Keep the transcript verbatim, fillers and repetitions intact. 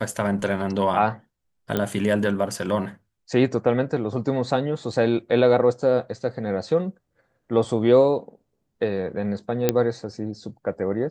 estaba entrenando a, Ah, a la filial del Barcelona. sí, totalmente. Los últimos años, o sea, él, él agarró esta, esta generación, lo subió, eh, en España hay varias así subcategorías.